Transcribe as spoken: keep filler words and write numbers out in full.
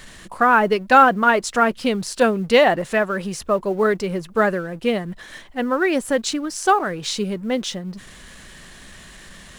cry that God might strike him stone dead if ever he spoke a word to his brother again, and Maria said she was sorry she had mentioned